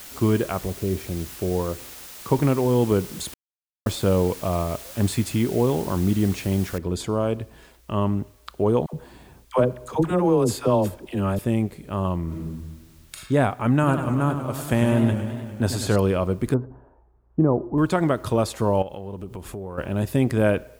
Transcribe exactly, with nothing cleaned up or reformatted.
good application for coconut oil, but more so uh, M C T oil or medium chain triglyceride um, oil. But coconut oil itself, you know, I think, um, yeah, I'm not, I'm not a fan necessarily of it because, you know, we were talking about cholesterol a little bit before, and I think that